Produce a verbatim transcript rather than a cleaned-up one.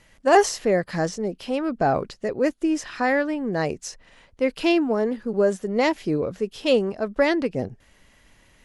Thus, fair cousin, it came about that with these hireling knights there came one who was the nephew of the king of Brandegond.